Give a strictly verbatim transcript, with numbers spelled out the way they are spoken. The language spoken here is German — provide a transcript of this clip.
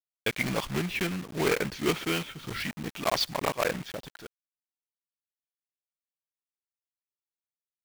Er ging nach München, wo er Entwürfe für verschiedene Glasmalereien fertigte.